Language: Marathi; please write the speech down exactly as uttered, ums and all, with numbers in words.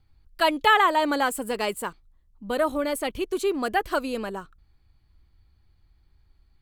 कंटाळा आलाय मला असं जगायचा. बरं होण्यासाठी तुझी मदत हवीये मला.